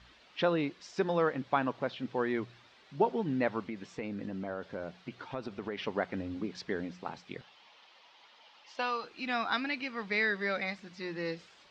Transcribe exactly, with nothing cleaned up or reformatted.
Shelley, similar and final question for you. What will never be the same in America because of the racial reckoning we experienced last year? So, you know, I'm going to give a very real answer to this.